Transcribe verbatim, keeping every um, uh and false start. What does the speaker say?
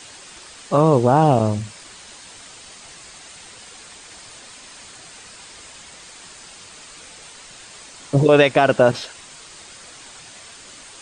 Oh, wow. Un juego de cartas.